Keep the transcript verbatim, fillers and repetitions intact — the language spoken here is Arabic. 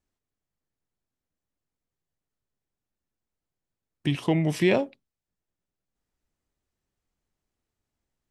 بيخموا فيها.